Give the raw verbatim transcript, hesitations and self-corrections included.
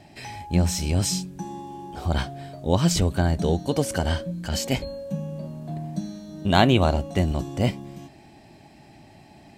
よしよし。ほら、お箸置かないと落っことすから貸して。何笑ってんのって？